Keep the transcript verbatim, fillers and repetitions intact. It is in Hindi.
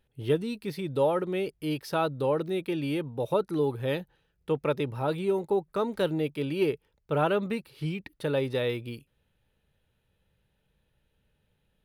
यदि किसी दौड़ में एक साथ दौड़ने के लिए बहुत लोग हैं, तो प्रतिभागियों को कम करने के लिए प्रारंभिक हीट चलाई जाएगी।